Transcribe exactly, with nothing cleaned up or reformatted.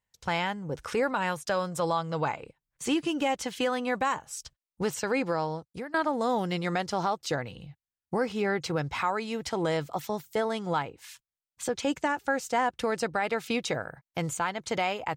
plan with clear milestones along the way, so you can get to feeling your best. With Cerebral, you're not alone in your mental health journey. We're here to empower you to live a fulfilling life. So take that first step towards a brighter future and sign up today at